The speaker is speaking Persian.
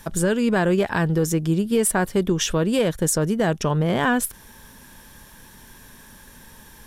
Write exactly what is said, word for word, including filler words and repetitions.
ابزاری برای اندازه‌گیری سطح دشواری اقتصادی در جامعه است